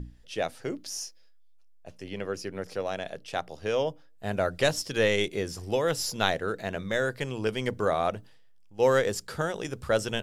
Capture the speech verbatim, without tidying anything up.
Jeff Hoops at the University of North Carolina at Chapel Hill. And our guest today is Laura Snyder, an American living abroad. Laura is currently the president